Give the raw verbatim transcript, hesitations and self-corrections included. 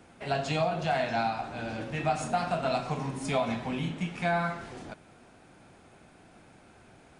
La Georgia era eh, devastata dalla corruzione politica.